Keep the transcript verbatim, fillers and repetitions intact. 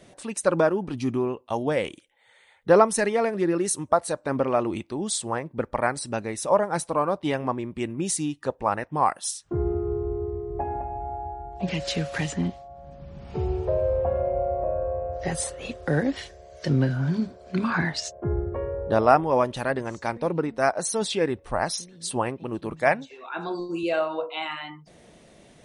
Netflix terbaru berjudul Away. Dalam serial yang dirilis empat September lalu itu, Swank berperan sebagai seorang astronot yang memimpin misi ke planet Mars. I got you a present. That's the Earth, the Moon, Mars. Dalam wawancara dengan kantor berita Associated Press, Swank menuturkan, I'm a Leo and